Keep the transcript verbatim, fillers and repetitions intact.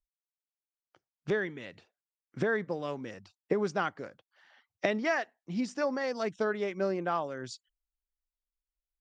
Very mid, very below mid. It was not good. And yet he still made like thirty-eight million dollars.